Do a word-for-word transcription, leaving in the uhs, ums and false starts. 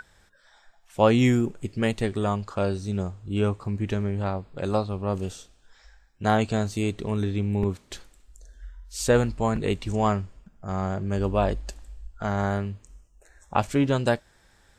For you, it may take long because you know your computer may have a lot of rubbish. Now you can see it only removed seven point eight one uh, megabyte, and after you done that,